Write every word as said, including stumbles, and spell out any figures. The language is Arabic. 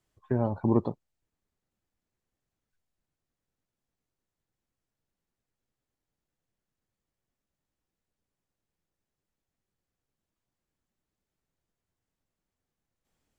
فيها خبرتك.